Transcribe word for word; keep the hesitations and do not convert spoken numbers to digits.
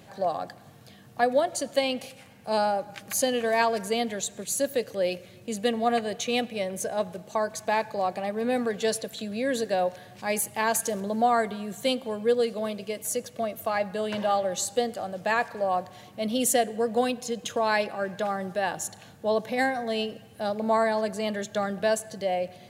backlog. I want to thank uh, Senator Alexander specifically. He's been one of the champions of the parks backlog, and I remember just a few years ago I asked him, Lamar, do you think we're really going to get six point five billion dollars spent on the backlog? And he said, we're going to try our darn best. Well, apparently uh, Lamar Alexander's darn best today